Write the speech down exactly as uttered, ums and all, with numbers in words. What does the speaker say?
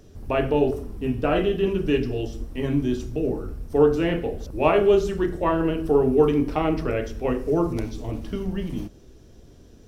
by both indicted individuals and this board. For example, why was the requirement for awarding contracts by ordinance on two readings